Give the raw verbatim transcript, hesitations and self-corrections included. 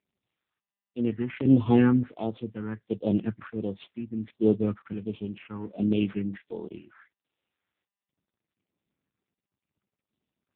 In addition, Hyams also directed an episode of Steven Spielberg's television show Amazing Stories.